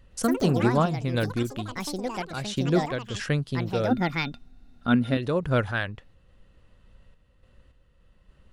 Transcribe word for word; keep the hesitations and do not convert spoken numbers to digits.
Something divine in her beauty, as she looked at the, she looked at the shrinking girl and held out her hand. And held out her hand.